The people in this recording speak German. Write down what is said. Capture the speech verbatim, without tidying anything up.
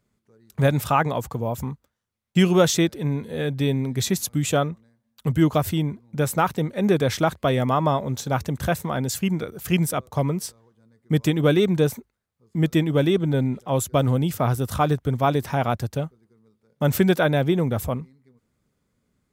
werden Fragen aufgeworfen. Hierüber steht in äh, den Geschichtsbüchern und Biografien, dass nach dem Ende der Schlacht bei Yamama und nach dem Treffen eines Frieden, Friedensabkommens mit den, Überlebenden, mit den Überlebenden aus Banu Hanifa Hazrat Khalid bin Walid heiratete. Man findet eine Erwähnung davon.